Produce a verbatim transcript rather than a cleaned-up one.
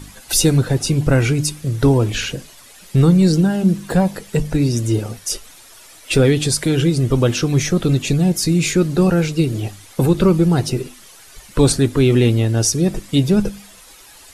Все мы хотим прожить дольше, но не знаем, как это сделать. Человеческая жизнь, по большому счету, начинается еще до рождения, в утробе матери. После появления на свет идет